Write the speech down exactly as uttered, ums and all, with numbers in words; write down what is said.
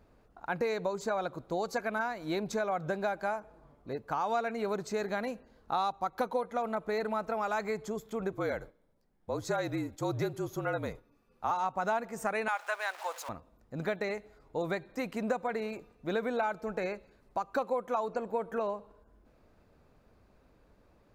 అంటే బహుశా వాళ్ళకు తోచకనా ఏం చేయాలో అర్థం కాక లేదు కావాలని ఎవరు చేయరు కానీ ఆ పక్క కోట్లో ఉన్న ప్లేయర్ మాత్రం అలాగే చూస్తుండిపోయాడు. బహుశా ఇది చోద్యం చూస్తుండడమే, ఆ పదానికి సరైన అర్థమే అనుకోవచ్చు మనం. ఎందుకంటే ఓ వ్యక్తి కింద పడి విలవిల్లాడుతుంటే పక్క కోట్లో అవతల కోట్లో